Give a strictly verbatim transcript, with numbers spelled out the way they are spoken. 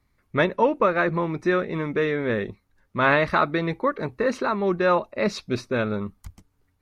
Mijn opa rijdt momenteel in een B M W, maar hij gaat binnenkort een Tesla Model S bestellen.